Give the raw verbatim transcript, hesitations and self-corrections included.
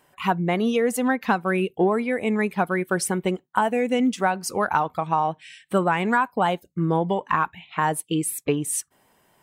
have many years in recovery, or you're in recovery for something other than drugs or alcohol, the Lionrock Life mobile app has a space